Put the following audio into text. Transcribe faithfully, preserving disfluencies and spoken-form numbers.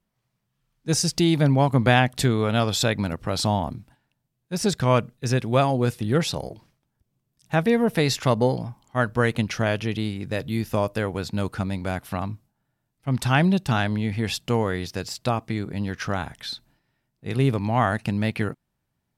This is Steve, and welcome back to another segment of Press On. This is called, Is It Well With Your Soul? Have you ever faced trouble, heartbreak, and tragedy that you thought there was no coming back from? From time to time, you hear stories that stop you in your tracks. They leave a mark and make your